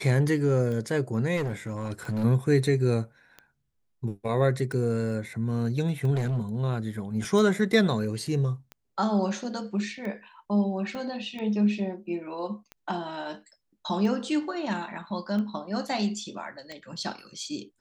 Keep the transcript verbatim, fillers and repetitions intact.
前这个在国内的时候，可能会这个玩玩这个什么英雄联盟啊这种。你说的是电脑游戏吗？啊，我说的不是，哦，我说的是就是比如呃朋友聚会呀、然后跟朋友在一起玩儿的那种小游戏。